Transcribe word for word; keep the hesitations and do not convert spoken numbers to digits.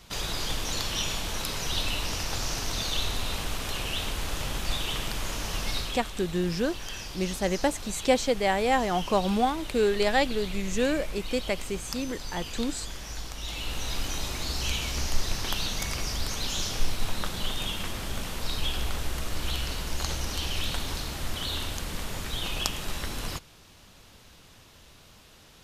Carte de jeu, mais je ne savais pas ce qui se cachait derrière et encore moins que les règles du jeu étaient accessibles à tous.